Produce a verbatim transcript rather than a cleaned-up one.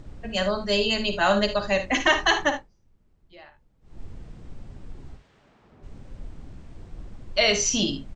ni a dónde ir, ni para dónde coger. Ya. Eh, sí,